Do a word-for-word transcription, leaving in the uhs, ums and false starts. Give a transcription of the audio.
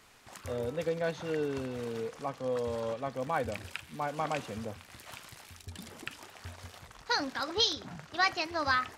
呃，那个应该是那个那个卖的，卖卖卖钱的。哼，搞个屁！你把它捡走吧。